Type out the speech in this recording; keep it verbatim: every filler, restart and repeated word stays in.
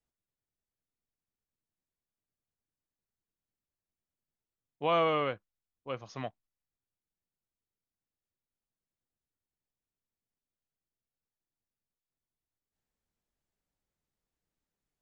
Ouais, ouais, ouais. Ouais, forcément.